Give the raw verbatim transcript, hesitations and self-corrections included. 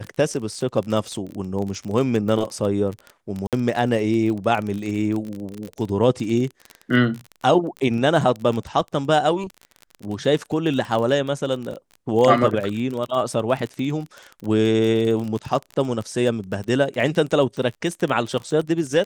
يكتسب الثقة بنفسه، وانه مش مهم ان انا قصير، ومهم انا ايه وبعمل ايه وقدراتي ايه، امم او ان انا هبقى متحطم بقى قوي وشايف كل اللي حواليا مثلا طوال عمل طبيعيين وانا اقصر واحد فيهم، و- ومتحطم ونفسيا متبهدله. يعني انت انت لو تركزت مع الشخصيات دي بالذات